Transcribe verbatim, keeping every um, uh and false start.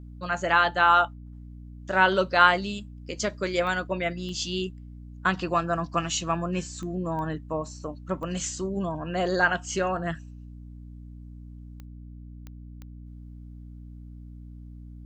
una serata tra locali che ci accoglievano come amici, anche quando non conoscevamo nessuno nel posto, proprio nessuno nella nazione.